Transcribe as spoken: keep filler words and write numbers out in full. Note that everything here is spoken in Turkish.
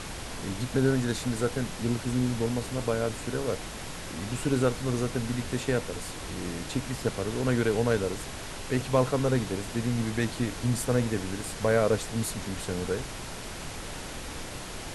E, gitmeden önce de şimdi zaten yıllık iznimizin dolmasına bayağı bir süre var. E, bu süre zarfında da zaten birlikte şey yaparız. E, checklist yaparız. Ona göre onaylarız. Belki Balkanlara gideriz. Dediğim gibi belki Hindistan'a gidebiliriz. Bayağı araştırmışsın çünkü sen orayı.